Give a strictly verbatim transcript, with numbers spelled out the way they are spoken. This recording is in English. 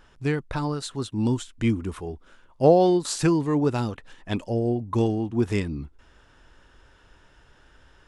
Their palace was most beautiful, all silver without and all gold within.